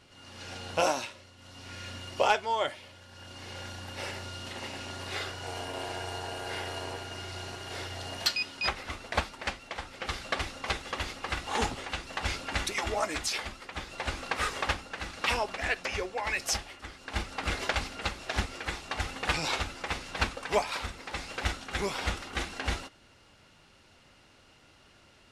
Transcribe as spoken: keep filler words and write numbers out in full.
Ah, five more. Do you want it? How bad do you want it?